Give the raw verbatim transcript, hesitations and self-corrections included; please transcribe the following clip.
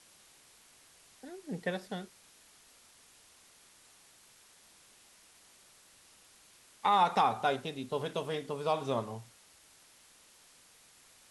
Hum, interessante. Ah, tá, tá, entendi. Tô vendo, tô vendo, tô visualizando.